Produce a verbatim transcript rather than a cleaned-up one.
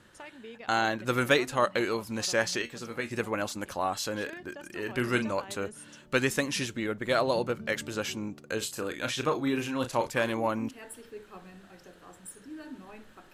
And they've invited her out of necessity because they've invited everyone else in the class, and it, it'd be rude not to. But they think she's weird. We get a little bit of exposition as to, like, she's a bit weird, doesn't really talk to anyone.